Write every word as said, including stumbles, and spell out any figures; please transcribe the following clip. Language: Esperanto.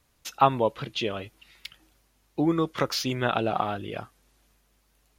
ambaŭ preĝejoj, unu proksime al la alia.